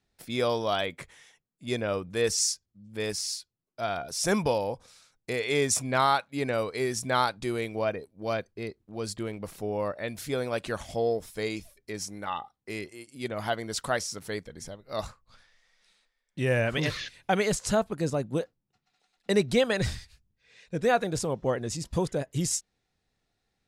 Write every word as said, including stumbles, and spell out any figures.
feel like, you know, this this uh, symbol is not, you know, is not doing what it what it was doing before, and feeling like your whole faith is not, it, it, you know, having this crisis of faith that he's having. Oh, yeah. I mean, it, I mean, it's tough because like what, and again, man, the thing I think that's so important is he's supposed to he's